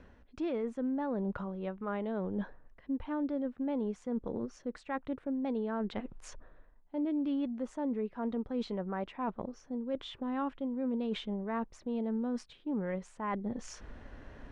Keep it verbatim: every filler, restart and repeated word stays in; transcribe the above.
It is a melancholy of mine own, compounded of many simples, extracted from many objects, and indeed the sundry contemplation of my travels, in which my often rumination wraps me in a most humorous sadness.